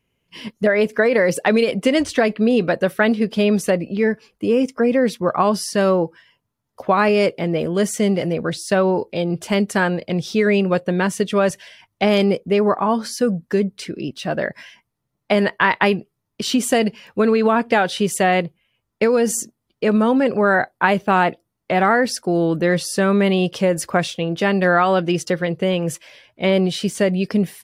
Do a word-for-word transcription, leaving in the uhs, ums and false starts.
They're eighth graders. I mean, it didn't strike me, but the friend who came said, "You're the eighth graders were all so quiet and they listened and they were so intent on and hearing what the message was. And they were all so good to each other." And I, I, she said, when we walked out, she said, it was a moment where I thought, at our school, there's so many kids questioning gender, all of these different things. And she said, you can